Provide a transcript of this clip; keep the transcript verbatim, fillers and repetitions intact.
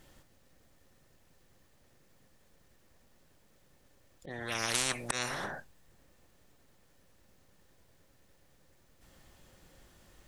اللعيب ده